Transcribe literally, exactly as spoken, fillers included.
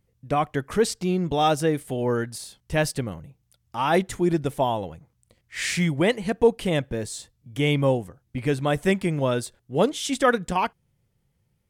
Doctor Christine Blasey Ford's testimony. I tweeted the following. She went hippocampus, game over. Because my thinking was, once she started talking,